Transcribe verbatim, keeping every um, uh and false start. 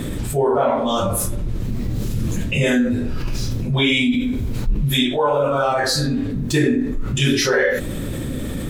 for about a month. And we, the oral antibiotics didn't, didn't do the trick.